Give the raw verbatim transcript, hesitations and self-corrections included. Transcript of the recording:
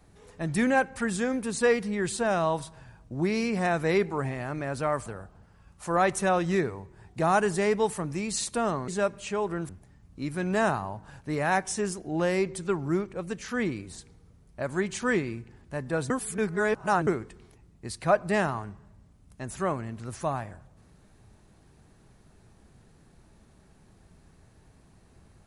And do not presume to say to yourselves, we have Abraham as our father. For I tell you, God is able from these stones to raise up children. Even now, the axe is laid to the root of the trees. Every tree that does not bear fruit is cut down and thrown into the fire.